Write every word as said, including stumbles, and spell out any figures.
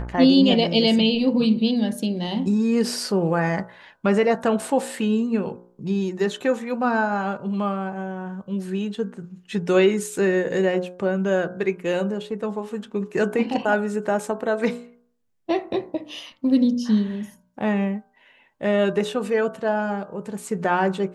Sim, carinha ele, é- nele, ele é assim. meio ruivinho, assim, né? Isso, é. Mas ele é tão fofinho. E desde que eu vi uma, uma, um vídeo de de dois eh, Red Panda brigando, eu achei tão fofo, digo, que eu tenho que ir lá visitar só para ver. Bonitinhos. É. Eh, deixa eu ver outra, outra cidade